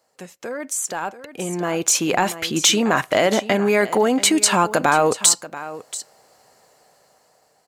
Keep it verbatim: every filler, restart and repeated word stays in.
the third step in my T F P G method, and we are going to talk about